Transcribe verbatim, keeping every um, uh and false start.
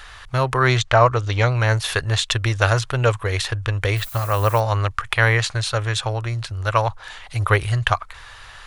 Milbury's doubt of the young man's fitness to be the husband of Grace had been based not a little on the precariousness of his holdings and little in Great Hintock.